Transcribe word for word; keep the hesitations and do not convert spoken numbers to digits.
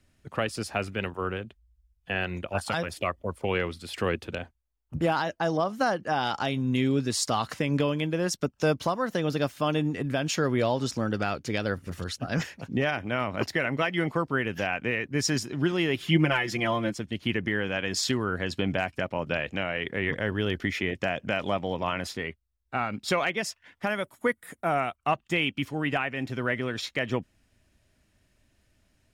the crisis has been averted, and also I, my stock portfolio was destroyed today. Yeah, I, I love that uh, I knew the stock thing going into this, but the plumber thing was like a fun adventure we all just learned about together for the first time. Yeah, no, that's good. I'm glad you incorporated that. This is really the humanizing elements of Nikita Beer that is sewer has been backed up all day. No, I, I, I really appreciate that that level of honesty. Um, so I guess kind of a quick uh, update before we dive into the regular schedule